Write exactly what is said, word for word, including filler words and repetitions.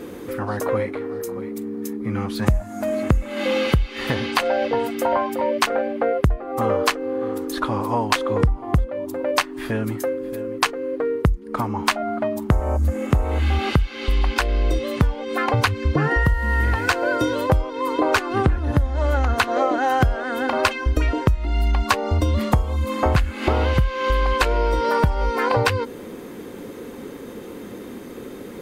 right quick, right quick. You know what I'm saying? uh, it's called Old School. Feel me? Come on.